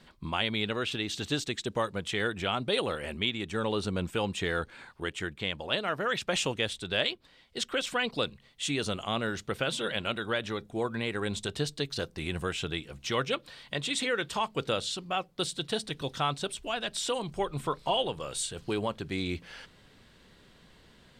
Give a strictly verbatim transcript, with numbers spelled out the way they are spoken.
Miami University Statistics Department Chair John Baylor and Media Journalism and Film Chair Richard Campbell. And our very special guest today is Chris Franklin. She is an honors professor and undergraduate coordinator in statistics at the University of Georgia. And she's here to talk with us about the statistical concepts, why that's so important for all of us if we want to be